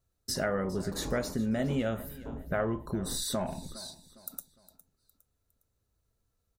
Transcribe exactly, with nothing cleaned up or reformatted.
era was expressed in many of Baruch's songs.